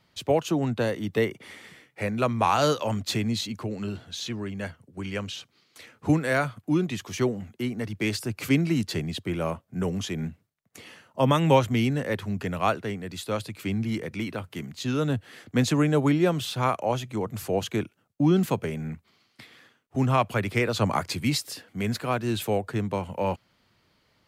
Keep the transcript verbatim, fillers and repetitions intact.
Sportsugen, der i dag handler meget om tennisikonet Serena Williams. Hun er uden diskussion en af de bedste kvindelige tennisspillere nogensinde. Og mange må også mene, at hun generelt er en af de største kvindelige atleter gennem tiderne, men Serena Williams har også gjort en forskel uden for banen. Hun har prædikater som aktivist, menneskerettighedsforkæmper og